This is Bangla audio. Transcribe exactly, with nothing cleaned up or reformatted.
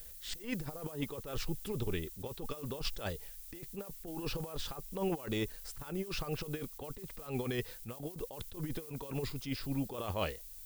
সেই ধারাবাহিকতার সূত্র ধরে গতকাল দশটায় টেকনাফ পৌরসভার সাত নং ওয়ার্ডে স্থানীয় সাংসদের কটেজ প্রাঙ্গণে নগদ অর্থ বিতরণ কর্মসূচি শুরু করা হয়।